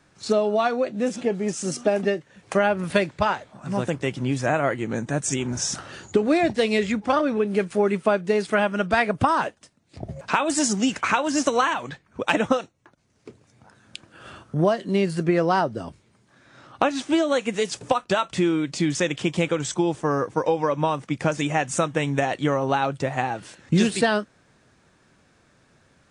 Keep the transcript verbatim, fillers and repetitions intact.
So why wouldn't this kid be suspended for having fake pot? I don't like, think they can use that argument. That seems... The weird thing is you probably wouldn't get forty-five days for having a bag of pot. How is this leak? How is this allowed? I don't... What needs to be allowed, though? I just feel like it's, it's fucked up to, to say the kid can't go to school for, for over a month because he had something that you're allowed to have. You sound...